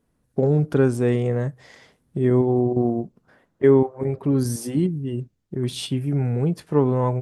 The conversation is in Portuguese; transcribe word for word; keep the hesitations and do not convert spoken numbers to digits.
contras aí, né? Eu, eu, inclusive, eu tive muito problema